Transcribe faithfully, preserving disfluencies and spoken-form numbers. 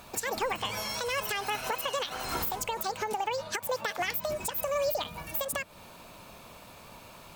Chatty coworker. And now it's time for what's for dinner. Cinch Grill Take Home Delivery helps make that last thing just a little easier. Cinch